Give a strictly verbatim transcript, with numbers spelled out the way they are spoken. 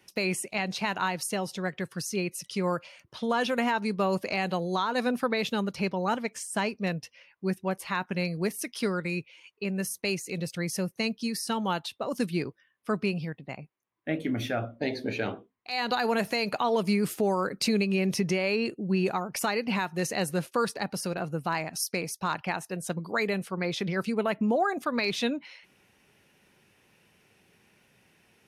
Space and Chad Ives, Sales Director for C eight Secure. Pleasure to have you both, and a lot of information on the table, a lot of excitement with what's happening with security in the space industry. So thank you so much, both of you, for being here today. Thank you, Michelle. Thanks, Michelle. And I want to thank all of you for tuning in today. We are excited to have this as the first episode of the Via Space podcast, and some great information here. If you would like more information,